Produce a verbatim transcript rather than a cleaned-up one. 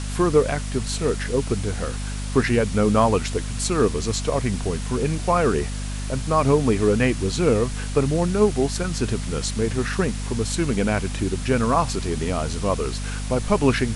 further active search open to her, for she had no knowledge that could serve as a starting point for inquiry, and not only her innate reserve, but a more noble sensitiveness made her shrink from assuming an attitude of generosity in the eyes of others by publishing